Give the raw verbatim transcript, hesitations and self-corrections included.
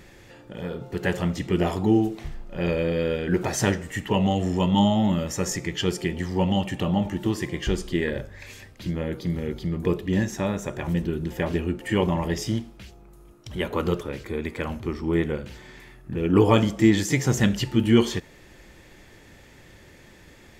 euh, peut-être un petit peu d'argot. Euh, le passage du tutoiement au vouvoiement, euh, ça c'est quelque chose qui est du vouvoiement au tutoiement plutôt, c'est quelque chose qui, est, euh, qui, me, qui, me, qui me botte bien, ça, ça permet de, de faire des ruptures dans le récit. Il y a quoi d'autre avec lesquels on peut jouer le, le, l'oralité, je sais que ça c'est un petit peu dur.